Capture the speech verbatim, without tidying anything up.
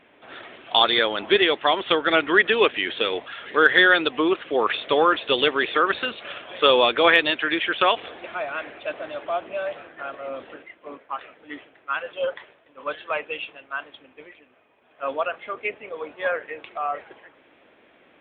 audio and video problems, so we're going to redo a few. So we're here in the booth for Storage Delivery Services. So uh, go ahead and introduce yourself. Hi, I'm Chaitanya Upadhyay. I'm a Principal Partner Solutions Manager in the Virtualization and Management Division. Uh, what I'm showcasing over here is our